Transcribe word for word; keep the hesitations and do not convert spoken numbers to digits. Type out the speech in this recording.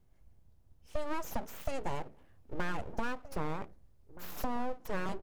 He was succeeded by Doctor Sir Todd